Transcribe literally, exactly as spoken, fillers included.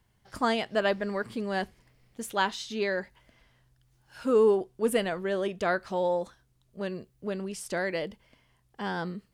client that I've been working with this last year who was in a really dark hole when when we started. Um,